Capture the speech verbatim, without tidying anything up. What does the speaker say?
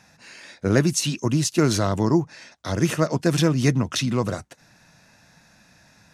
Levicí odjistil závoru a rychle otevřel jedno křídlo vrat.